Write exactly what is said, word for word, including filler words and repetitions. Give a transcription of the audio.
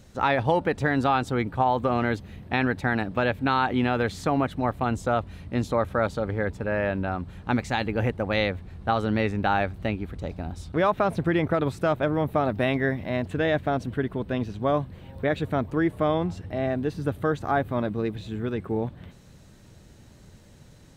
I hope it turns on so we can call the owners and return it. But if not, you know, there's so much more fun stuff in store for us over here today. And um, I'm excited to go hit the wave. That was an amazing dive. Thank you for taking us. We all found some pretty incredible stuff. Everyone found a banger. And today I found some pretty cool things as well. We actually found three phones. And this is the first iPhone, I believe, which is really cool.